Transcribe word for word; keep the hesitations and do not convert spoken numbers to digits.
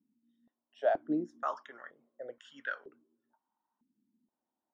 Japanese falconry and aikido.